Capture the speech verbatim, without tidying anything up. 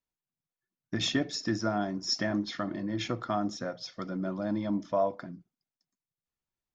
The ship's design stems from initial concepts for the Millennium Falcon.